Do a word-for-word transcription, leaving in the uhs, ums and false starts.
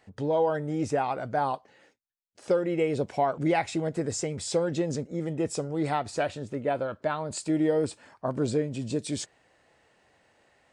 blow our knees out about thirty days apart. We actually went to the same surgeons and even did some rehab sessions together at Balance Studios, our Brazilian Jiu-Jitsu.